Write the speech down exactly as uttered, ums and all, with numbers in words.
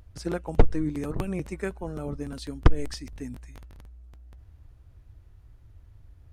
hace la compatibilidad urbanística con la ordenación preexistente.